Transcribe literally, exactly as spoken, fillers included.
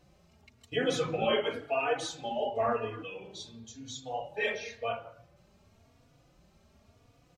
Here was a boy with five small barley loaves and two small fish, but